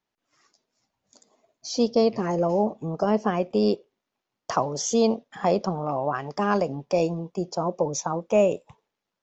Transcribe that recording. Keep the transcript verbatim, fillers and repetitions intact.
司機大佬唔該快啲，頭先喺銅鑼灣嘉寧徑跌左部手機